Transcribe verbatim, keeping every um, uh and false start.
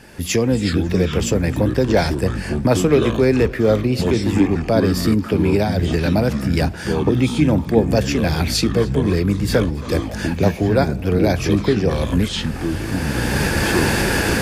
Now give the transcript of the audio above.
di tutte le persone contagiate, ma solo di quelle più a rischio di sviluppare sintomi gravi della malattia o di chi non può vaccinarsi per problemi di salute. La cura durerà cinque giorni.